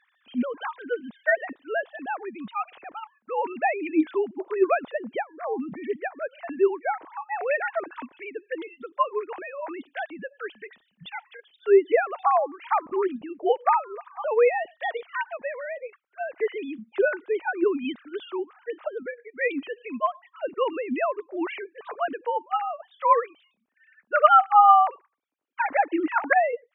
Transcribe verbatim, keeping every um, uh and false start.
有道的是这类资讯单位比较起吧，我们在一里说不会完全讲到我们只是讲了前六章，后面未来的 complete finish the following we only study the first six chapters。所以这样的话，我们差不多已经过半了。So we are studying half of it already。呃，这是一卷非常有意思的书 ，It's a very very interesting book， 很多美妙的故事 ，It's a wonderful uh, stories。那么呃，大家听下来。